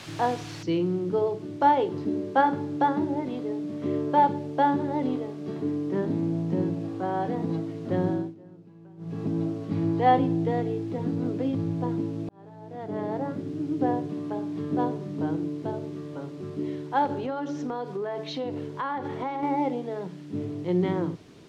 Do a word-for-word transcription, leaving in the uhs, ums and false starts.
A single bite, ba-ba-dee-da, ba-ba-dee-da, da-da-ba-da-da, da-dee-da-dee-da, ba-ba-da-da-da-ba-ba-ba-ba-ba. Of your smug lecture I've had enough, and now